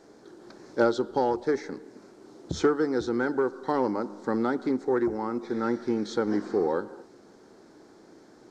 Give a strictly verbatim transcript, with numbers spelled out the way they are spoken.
As a politician, serving as a Member of Parliament from nineteen forty-one to nineteen seventy-four,